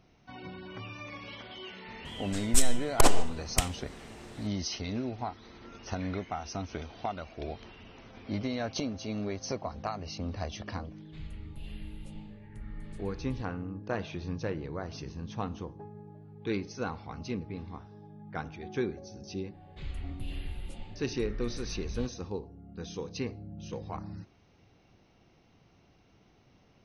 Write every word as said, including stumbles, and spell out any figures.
我们一定要热爱我们的山水，以情入画，才能够把山水画得活。一定要尽精微致广大的心态去看。我经常带学生在野外写生创作，对自然环境的变化感觉最为直接，这些都是写生时候的所见所画。